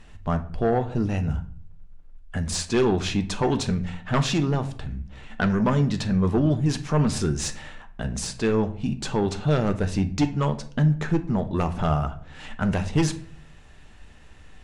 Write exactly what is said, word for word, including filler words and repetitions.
My poor Helena! And still she told him how she loved him, and reminded him of all his promises, and still he told her that he did not and could not love her, and that his